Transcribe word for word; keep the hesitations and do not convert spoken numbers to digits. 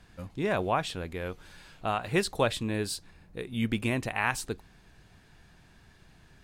go? Yeah, why should I go? Uh, his question is, you began to ask the